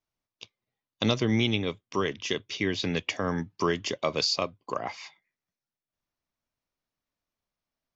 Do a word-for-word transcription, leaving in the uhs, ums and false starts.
Another meaning of bridge appears in the term bridge of a subgraph.